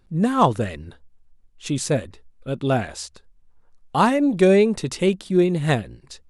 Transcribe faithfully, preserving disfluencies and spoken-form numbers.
"Now then," she said at last, "I'm going to take you in hand.